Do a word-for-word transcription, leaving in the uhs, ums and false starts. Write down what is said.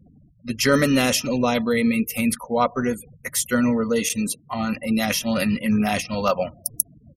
The German National Library maintains cooperative external relations on a national and international level.